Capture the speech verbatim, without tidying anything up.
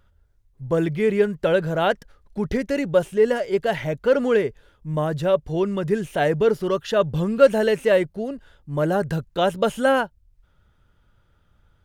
Bulgarian तळघरात कुठेतरी बसलेल्या एका हॅकरमुळे माझ्या फोनमधील सायबर सुरक्षा भंग झाल्याचे ऐकून मला धक्काच बसला.